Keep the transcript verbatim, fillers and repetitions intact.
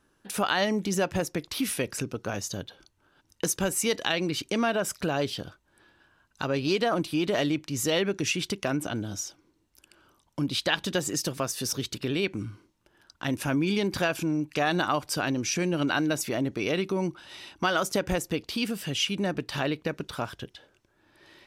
Vor allem dieser Perspektivwechsel begeistert. Es passiert eigentlich immer das Gleiche. Aber jeder und jede erlebt dieselbe Geschichte ganz anders. Und ich dachte, das ist doch was fürs richtige Leben. Ein Familientreffen, gerne auch zu einem schöneren Anlass wie eine Beerdigung, mal aus der Perspektive verschiedener Beteiligter betrachtet.